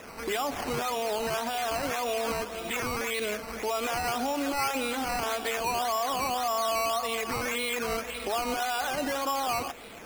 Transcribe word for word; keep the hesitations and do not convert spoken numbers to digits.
يصلونها يوم الدين وما هم عنها بغائبين وما أدراك